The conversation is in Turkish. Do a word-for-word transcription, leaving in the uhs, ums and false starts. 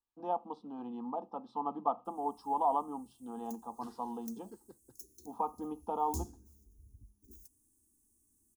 ne yapmasını öğreneyim bari. Tabii sonra bir baktım o çuvalı alamıyormuşsun öyle yani kafanı sallayınca. Ufak bir miktar aldık.